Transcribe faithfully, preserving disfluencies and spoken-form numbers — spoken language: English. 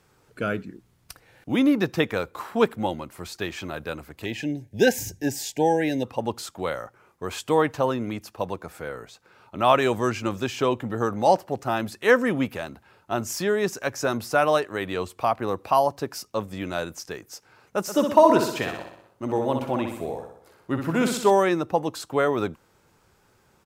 guide you. We need to take a quick moment for station identification. This is Story in the Public Square, where storytelling meets public affairs. An audio version of this show can be heard multiple times every weekend on Sirius X M Satellite Radio's popular Politics of the United States. That's, That's the, the POTUS, POTUS channel, number one twenty-four. We produce Story in the Public Square with a